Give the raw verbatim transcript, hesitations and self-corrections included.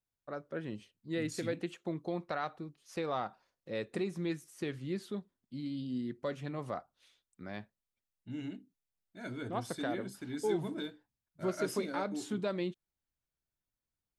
parado pra gente. E aí você vai Sim. ter, tipo, um contrato, sei lá, é, três meses de serviço e pode renovar, né? Uhum. É, velho, Nossa, seria, cara, seria esse o ou rolê. A- você Assim, foi a- o, absurdamente.